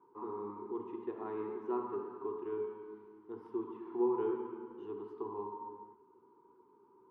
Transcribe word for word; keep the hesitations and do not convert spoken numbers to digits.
určite aj za tých, ktorí sú chvorí, żeby z toho